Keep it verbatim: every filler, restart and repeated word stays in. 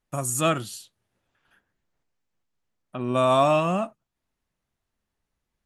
متهزرش. الله.